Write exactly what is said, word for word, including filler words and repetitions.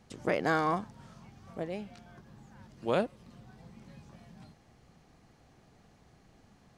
right now. Ready? What?